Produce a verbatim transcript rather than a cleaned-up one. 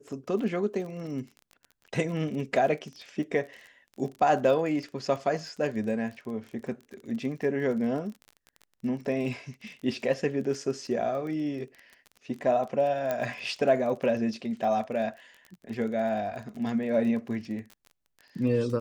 todo jogo tem um. Tem um, um cara que fica upadão e, tipo, só faz isso da vida, né? Tipo, fica o dia inteiro jogando, não tem. Esquece a vida social e fica lá pra estragar o prazer de quem tá lá pra jogar uma meia horinha por dia. É,